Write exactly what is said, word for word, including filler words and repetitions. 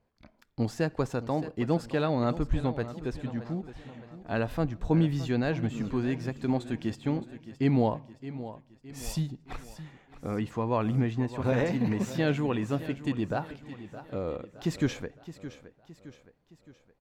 on sait à quoi s'attendre. Et dans ce cas-là, on a un peu plus d'empathie parce que du coup, à la fin du premier visionnage, je me suis posé exactement cette question. Et moi, si... Euh, il faut avoir l'imagination fertile, ouais. mais si un jour les infectés débarquent, euh, qu'est-ce que je fais ?